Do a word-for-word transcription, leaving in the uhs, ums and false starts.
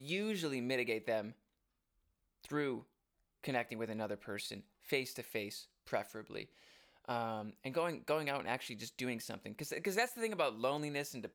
usually mitigate them through connecting with another person, face-to-face, preferably. Um, and going going out and actually just doing something. Because because that's the thing about loneliness and